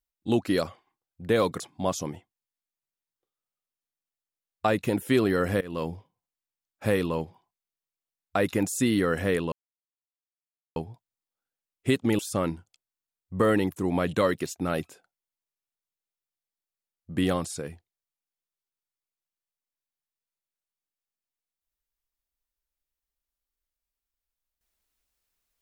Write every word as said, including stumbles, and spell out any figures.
Lukija Deogr Masomi. I can feel your halo, halo. I can see your halo. Hit me, sun, burning through my darkest night. Beyoncé.